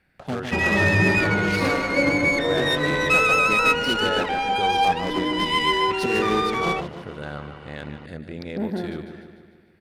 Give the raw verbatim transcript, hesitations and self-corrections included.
version of goes into the experience for them and, and being able mm-hmm. to